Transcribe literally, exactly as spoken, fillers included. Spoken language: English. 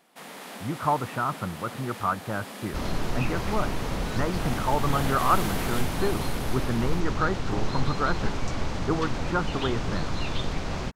You call the shots on what's in your podcast, too. And guess what? Now you can call them on your auto insurance, too, with the Name Your Price tool from Progressive. It works just the way it sounds.